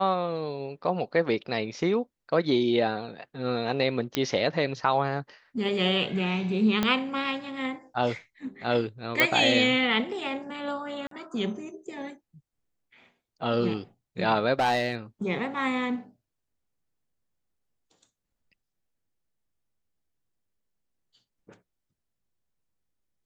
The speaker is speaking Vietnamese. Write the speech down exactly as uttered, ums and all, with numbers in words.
có một cái việc này xíu, có gì à, ờ, anh em mình chia sẻ thêm sau ha. Dạ dạ dạ, chị hẹn anh mai nha anh. Ừ ừ ờ, Có bye bye gì em. rảnh thì anh alo em nói chuyện phím chơi. Ừ Dạ rồi, bye bye em. dạ bye bye anh.